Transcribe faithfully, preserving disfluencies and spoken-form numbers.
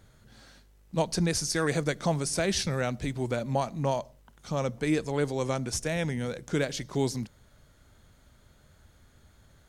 Not to necessarily have that conversation around people that might not kind of be at the level of understanding or that could actually cause them to